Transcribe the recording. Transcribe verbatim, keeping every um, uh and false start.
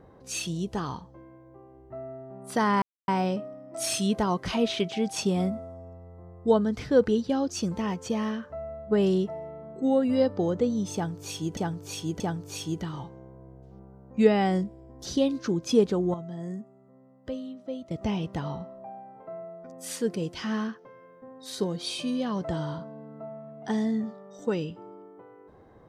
祈祷。在祈祷开始之前，我们特别邀请大家为郭约伯的一项祈祷祈祷祈祷，愿天主借着我们卑微的代祷，赐给他所需要的恩惠。